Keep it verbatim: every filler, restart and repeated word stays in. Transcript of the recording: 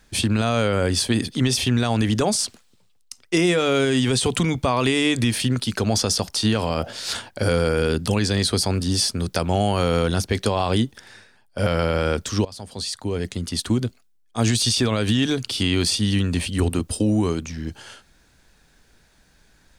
Film-là, euh, il, se fait, il met ce film-là en évidence. Et euh, il va surtout nous parler des films qui commencent à sortir euh, dans les années soixante-dix, notamment euh, L'inspecteur Harry, euh, toujours à San Francisco avec Clint Eastwood. Un justicier dans la ville, qui est aussi une des figures de proue euh, du,